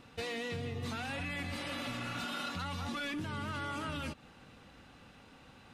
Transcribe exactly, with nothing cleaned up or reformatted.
हर